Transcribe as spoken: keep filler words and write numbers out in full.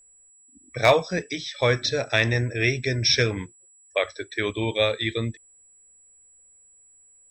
Brauche ich heute einen Regenschirm? fragte Theodora ihren Diener.